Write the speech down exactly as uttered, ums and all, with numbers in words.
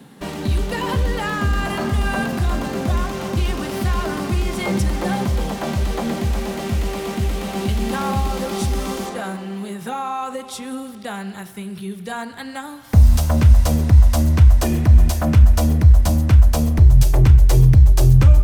You've done, I think you've done enough.